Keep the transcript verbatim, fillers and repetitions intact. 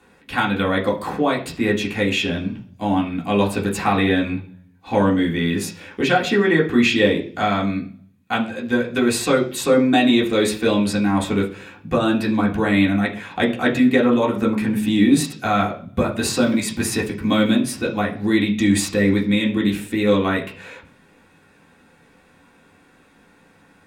Canada, I got quite the education on a lot of Italian horror movies, which I actually really appreciate. Um, and the, there are so so many of those films are now sort of burned in my brain, and I, I, I do get a lot of them confused, uh, but there's so many specific moments that like really do stay with me and really feel like